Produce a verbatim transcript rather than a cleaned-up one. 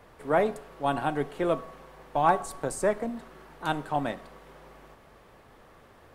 rate, one hundred kilobytes per second, uncomment.